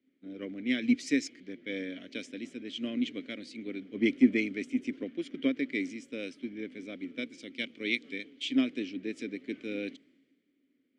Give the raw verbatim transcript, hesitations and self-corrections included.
în România lipsesc de pe această listă, deci nu au nici măcar un singur obiectiv de investiții propus, cu toate că există studii de fezabilitate sau chiar proiecte și în alte județe decât